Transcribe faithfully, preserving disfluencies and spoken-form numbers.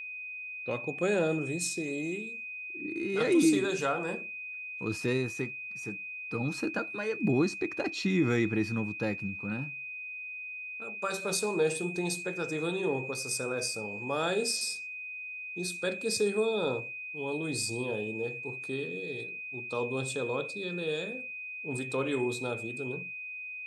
Tô acompanhando, venci E na torcida aí, já, né? você, você, você- então você tá com uma boa expectativa aí para esse novo técnico, né? Rapaz, para ser honesto, eu não tenho expectativa nenhuma com essa seleção, mas espero que seja uma, uma luzinha aí, né? Porque o tal do Ancelotti, ele é um vitorioso na vida, né?